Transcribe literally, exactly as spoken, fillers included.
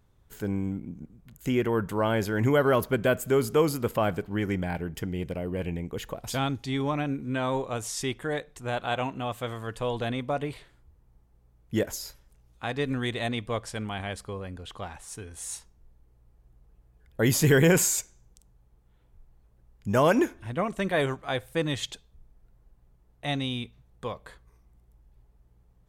and Theodore Dreiser and whoever else, but that's those those are the five that really mattered to me that I read in English class. John, do you want to know a secret that I don't know if I've ever told anybody? Yes. I didn't read any books in my high school English classes. Are you serious? None? I don't think I I finished any book.